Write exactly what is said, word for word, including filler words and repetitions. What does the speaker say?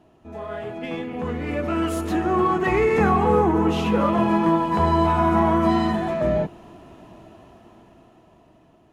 Winding rivers to the ocean.